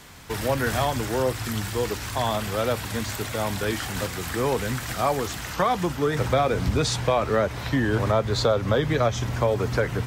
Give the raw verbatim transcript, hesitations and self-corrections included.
I was wondering how in the world can you build a pond right up against the foundation of the building. I was probably about in this spot right here when I decided maybe I should call the technical